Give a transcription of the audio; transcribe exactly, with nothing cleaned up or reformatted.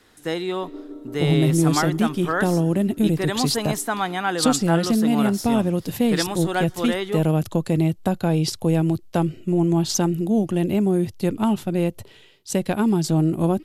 Puhumme myös digitalouden yrityksistä. Sosiaalisen median palvelut Facebook ja Twitter ovat kokeneet takaiskuja, mutta muun muassa Googlen emoyhtiö Alphabet sekä Amazon ovat